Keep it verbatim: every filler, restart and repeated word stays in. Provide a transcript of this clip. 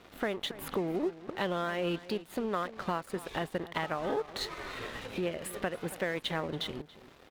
French at school, and I did some night classes as an adult. Yes, but it was very challenging.